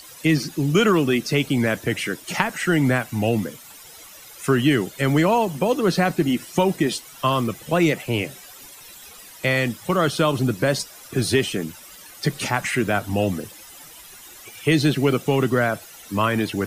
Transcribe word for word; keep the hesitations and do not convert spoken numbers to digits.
is literally taking that picture, capturing that moment for you. And we all, both of us have to be focused on the play at hand and put ourselves in the best position to capture that moment. His is with a photograph, mine is with